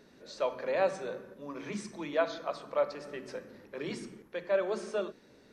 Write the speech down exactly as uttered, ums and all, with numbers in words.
sau creează un risc uriaș asupra acestei țări. Risc pe care o să-l